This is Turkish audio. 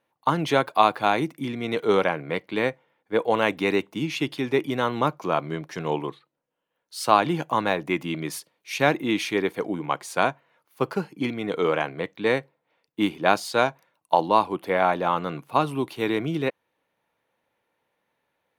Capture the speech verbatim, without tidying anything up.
ancak akaid ilmini öğrenmekle ve ona gerektiği şekilde inanmakla mümkün olur. Salih amel dediğimiz şer-i şerife uymaksa, fıkıh ilmini öğrenmekle, İhlassa Allahu Teala'nın fazl-u keremiyle